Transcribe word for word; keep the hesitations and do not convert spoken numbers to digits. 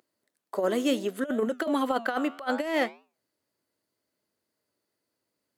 கொலைய இவ்ளோ நுணுக்கமாவா காமிப்பாங்க?